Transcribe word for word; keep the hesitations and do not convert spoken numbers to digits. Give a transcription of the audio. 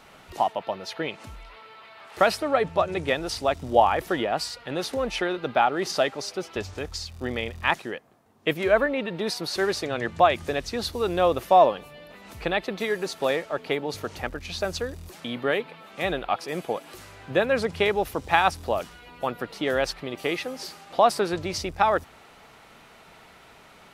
pop up on the screen. Press the right button again to select Y for yes, and this will ensure that the battery cycle statistics remain accurate. If you ever need to do some servicing on your bike, then it's useful to know the following. Connected to your display are cables for temperature sensor, e-brake, and an A U X input. Then there's a cable for pass plug, one for T R S communications, plus there's a D C power.